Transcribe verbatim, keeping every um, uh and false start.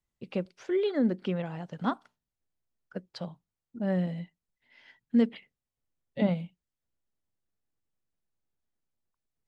이렇게 풀리는 느낌이라 해야 되나? 그쵸? 네. 근데, 비- 네.